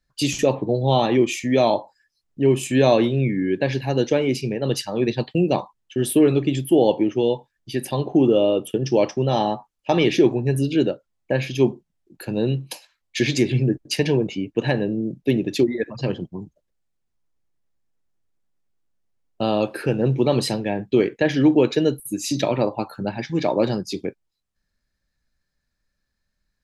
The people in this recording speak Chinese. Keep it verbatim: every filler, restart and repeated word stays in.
既需要普通话，又需要又需要英语，但是它的专业性没那么强，有点像通岗，就是所有人都可以去做，比如说一些仓库的存储啊、出纳啊，他们也是有工签资质的，但是就可能只是解决你的签证问题，不太能对你的就业方向有什么帮助。呃，可能不那么相干，对，但是如果真的仔细找找的话，可能还是会找到这样的机会的。